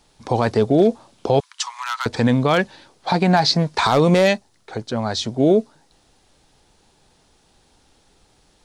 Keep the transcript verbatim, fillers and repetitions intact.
보가 되고 법 조문화가 되는 걸 확인하신 다음에 결정하시고